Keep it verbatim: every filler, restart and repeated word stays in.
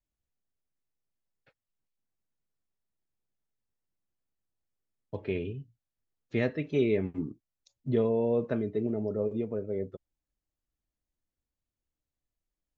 Ok. Fíjate que mm, yo también tengo un amor-odio por el reggaetón.